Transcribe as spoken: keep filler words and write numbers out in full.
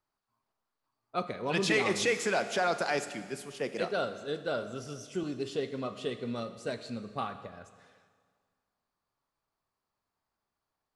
Okay, well, it, sh- it shakes it up. Shout out to Ice Cube. This will shake it, it up. It does. It does. This is truly the shake 'em up, shake 'em up section of the podcast.